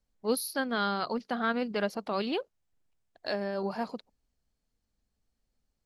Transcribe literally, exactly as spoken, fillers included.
بص انا قلت هعمل دراسات عليا. أه وهاخد